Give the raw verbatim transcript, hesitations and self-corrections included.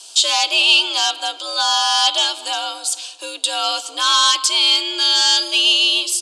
shedding of the blood of those who doth not in the least